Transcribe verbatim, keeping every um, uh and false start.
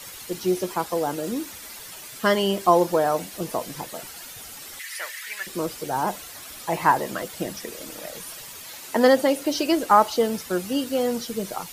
the juice of half a lemon, honey, olive oil, and salt and pepper. So pretty much most of that I had in my pantry anyways. And then it's nice because she gives options for vegans. She gives